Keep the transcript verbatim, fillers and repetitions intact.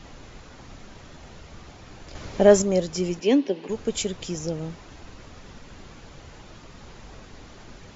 Размер дивидендов группы Черкизово.